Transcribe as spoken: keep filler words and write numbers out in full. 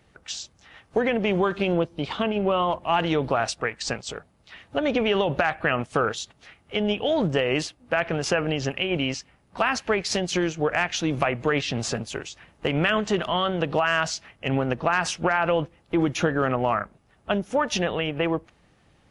We're going to be working with the Honeywell audio glass break sensor. Let me give you a little background first. In the old days, back in the seventies and eighties, glass break sensors were actually vibration sensors. They mounted on the glass, and when the glass rattled, it would trigger an alarm. Unfortunately, they were